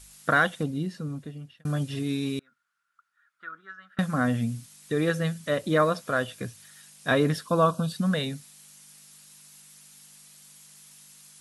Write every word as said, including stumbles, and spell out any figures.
prática disso no que a gente chama de teorias da enfermagem, teorias de, é, e aulas práticas. Aí eles colocam isso no meio.